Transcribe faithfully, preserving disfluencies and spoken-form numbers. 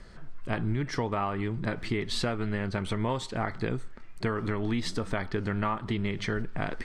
At neutral value, at pH seven, the enzymes are most active. They're, they're least affected. They're not denatured at